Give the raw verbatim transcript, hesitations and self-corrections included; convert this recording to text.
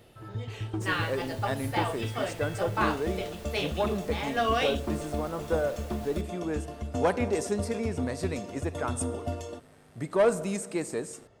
an interface which turns out to be a very important technique, because this is one of the very few ways. What it essentially is measuring is a transport. Because these cases